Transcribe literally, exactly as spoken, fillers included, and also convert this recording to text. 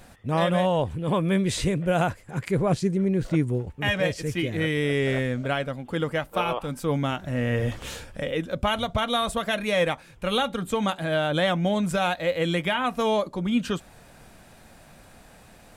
No, eh no, no, a me mi sembra anche quasi diminutivo. Eh beh, sì, eh, Braida con quello che ha fatto, no. insomma, eh, eh, parla, parla della sua carriera. Tra l'altro, insomma, eh, lei a Monza è, è legato, comincio...